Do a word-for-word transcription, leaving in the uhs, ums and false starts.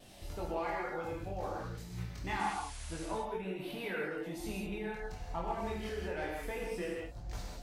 the wire or the cord. Now, this opening here that you see here, I want to make sure that I face it